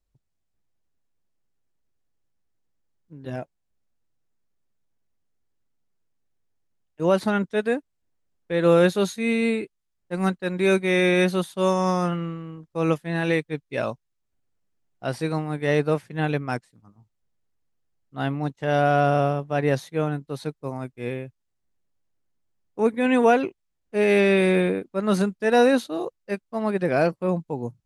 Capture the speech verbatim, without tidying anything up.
Ya. Igual son entrete, pero eso sí, tengo entendido que esos son con los finales scripteados. Así como que hay dos finales máximos, ¿no? No hay mucha variación, entonces como que, como que uno igual, eh, cuando se entera de eso, es como que te caga el juego un poco.